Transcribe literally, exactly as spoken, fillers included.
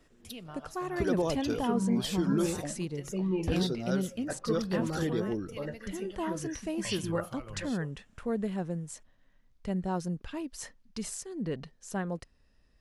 The clattering of ten thousand tongues succeeded, and in an instant afterward, ten thousand faces were upturned toward the heavens. Ten thousand pipes descended simultaneously.